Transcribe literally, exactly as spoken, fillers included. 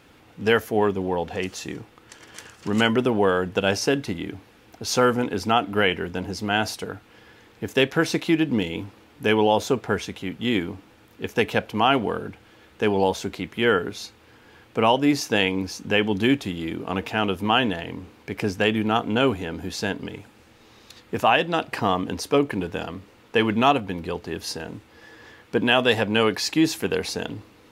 Therefore the world hates you. Remember the word that I said to you, a servant is not greater than his master. If they persecuted me, they will also persecute you. If they kept my word, they will also keep yours. But all these things they will do to you on account of my name, because they do not know him who sent me. If I had not come and spoken to them, they would not have been guilty of sin. But now they have no excuse for their sin.